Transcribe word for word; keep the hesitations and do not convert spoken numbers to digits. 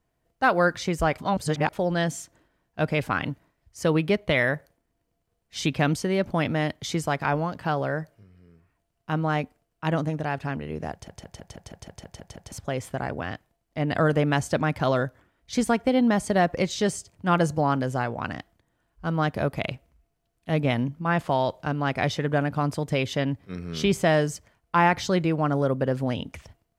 that works. She's like, oh, so she got fullness. Okay, fine. So we get there. She comes to the appointment. She's like, I want color. Mm-hmm. I'm like, I don't think that I have time to do that. This place that I went and, or they messed up my color. She's like, they didn't mess it up. It's just not as blonde as I want it. I'm like, okay. Again, my fault. I'm like, I should have done a consultation. Mm-hmm. She says, I actually do want a little bit of length.